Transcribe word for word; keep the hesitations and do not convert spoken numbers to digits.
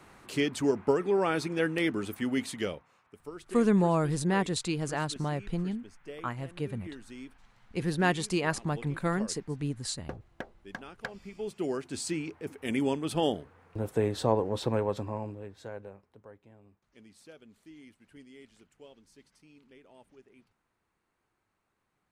Kids who are burglarizing their neighbors a few weeks ago. The first Furthermore, His Majesty has asked my opinion. I have given it. If His Majesty asks my concurrence, it will be the same. They'd knock on people's doors to see if anyone was home. And if they saw that well, somebody wasn't home, they decided to, to break in. And these seven thieves between the ages of twelve and sixteen made off with a